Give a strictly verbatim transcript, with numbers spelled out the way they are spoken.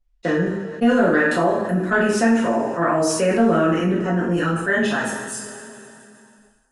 Taylor Rental, and Party Central are all standalone, independently owned franchises.